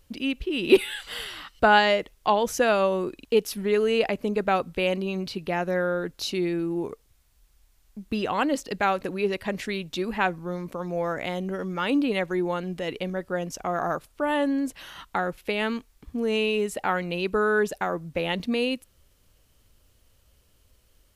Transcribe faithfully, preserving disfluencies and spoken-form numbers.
E P. But also, it's really, I think, about banding together to be honest about that we as a country do have room for more, and reminding everyone that immigrants are our friends, our families, our neighbors, our bandmates.